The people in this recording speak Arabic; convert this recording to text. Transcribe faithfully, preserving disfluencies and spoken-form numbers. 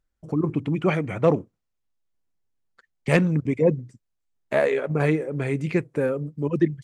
كلهم تلتمية واحد بيحضروا. كان بجد. آه، ما هي ما هي دي كانت آه، مواد